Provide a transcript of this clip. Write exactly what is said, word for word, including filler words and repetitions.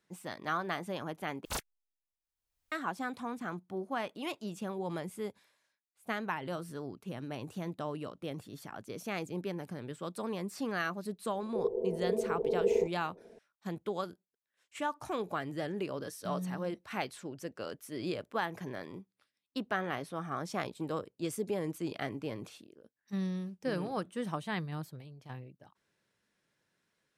生，然后男生也会占点。那好像通常不会，因为以前我们是三百六十五天每天都有电梯小姐，现在已经变得可能比如说周年庆啦，或是周末你人潮比较需要很多需要控管人流的时候才会派出这个职业、嗯、不然可能一般来说好像现在已经都也是变成自己按电梯了。嗯，对，嗯、我就好像也没有什么印象遇到。